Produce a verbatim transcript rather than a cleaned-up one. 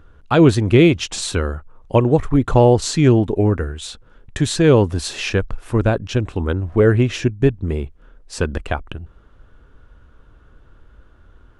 I was engaged, sir, on what we call sealed orders, to sail this ship for that gentleman where he should bid me, said the captain.